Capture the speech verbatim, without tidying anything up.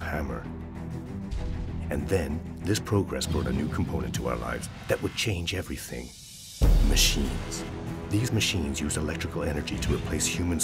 hammer. And then, this progress brought a new component to our lives that would change everything. Machines. These machines use electrical energy to replace human